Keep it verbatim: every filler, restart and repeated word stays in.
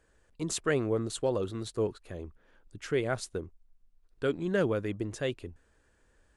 In spring, when the swallows and the storks came, the tree asked them, "Don't you know where they've been taken?"